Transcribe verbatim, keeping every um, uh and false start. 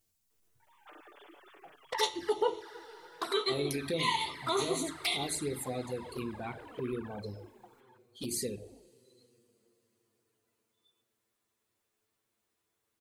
I returned just as your father came back to your mother, he said.